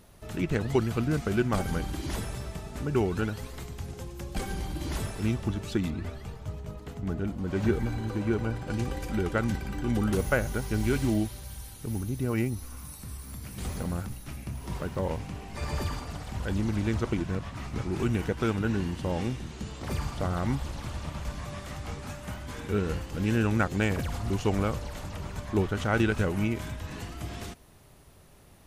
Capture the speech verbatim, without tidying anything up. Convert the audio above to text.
นี่แถวข้างบนนี่เขาเลื่อนไปเลื่อนมาทำไมไม่โดนด้วยนะอันนี้คูณสิบสี่เหมือนจะเหมือนจะเยอะไหมจะเยอะไหมอันนี้เหลือกันหมุนเหลือแปดนะยังเยอะอยู่แล้วหมุนนิดเดียวเองเอามาไปต่ออันนี้ไม่มีเร่งสปีดนะครับอยากรู้เอ้ยเนี่ยแกตเตอร์มันได้หนึ่งสองสามเอออันนี้ในน้องหนักแน่ดูทรงแล้วโหลดช้าๆดีแล้วแถวนี้